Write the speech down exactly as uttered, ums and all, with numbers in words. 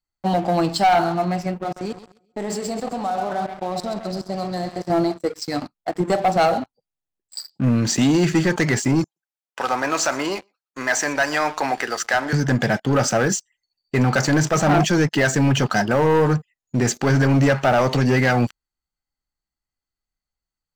como, como hinchada, no, no me siento así, pero sí siento como algo rasposo, entonces tengo miedo de que sea una infección. ¿A ti te ha pasado? Mm, sí, fíjate que sí. Por lo menos a mí me hacen daño como que los cambios de temperatura, ¿sabes? En ocasiones pasa Ajá. mucho de que hace mucho calor, después de un día para otro llega un